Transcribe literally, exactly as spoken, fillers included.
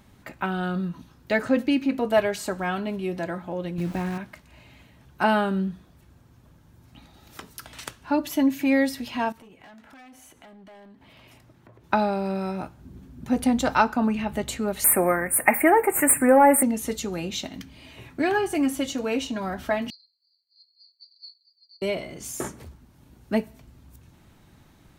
Um, there could be people that are surrounding you that are holding you back. Um, hopes and fears, we have the Empress, and then uh, potential outcome, we have the Two of Swords. I feel like it's just realizing a situation. Realizing a situation or a friendship is. Like,